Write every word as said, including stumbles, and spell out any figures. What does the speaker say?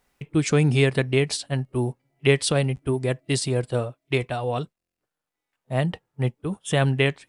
to showing here the dates and to dates, so I need to get this here the data all and need to same date